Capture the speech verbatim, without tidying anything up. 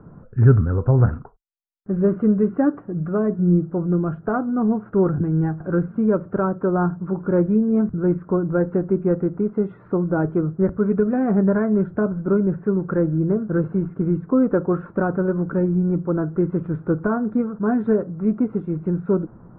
Людмила Павленко. За сімдесят два дні повномасштабного вторгнення Росія втратила в Україні близько двадцять п'ять тисяч солдатів. Як повідомляє Генеральний штаб Збройних сил України, російські військові також втратили в Україні понад тисячу сто танків, майже дві тисячі сімсот